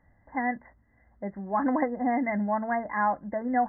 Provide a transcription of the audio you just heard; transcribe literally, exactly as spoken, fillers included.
tent. It's one way in and one way out. They know